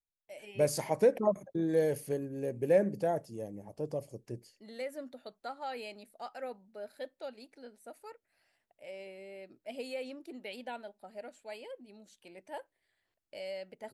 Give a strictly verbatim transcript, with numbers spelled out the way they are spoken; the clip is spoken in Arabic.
إيه، بس حاططها في ال... في البلان بتاعتي، يعني حاططها في خطتي. لازم تحطها يعني في اقرب خطة ليك للسفر. إيه، هي يمكن بعيدة عن القاهرة شوية، دي مشكلتها. إيه،